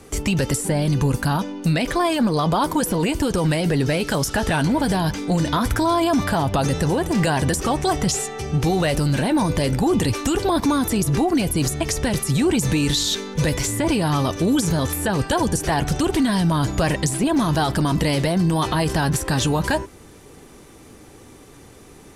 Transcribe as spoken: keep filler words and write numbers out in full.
Tibetas sēni burkā, meklējam labākos lietoto mēbeļu veikalus katrā novadā un atklājam, kā pagatavot gardas kotletes. Būvēt un remontēt gudri turpmāk mācīs būvniecības eksperts Juris Biršs, bet seriāla Uzvelc savu tautas tērpu turpinājumā par ziemā velkamām drēbēm no aitādas kažoka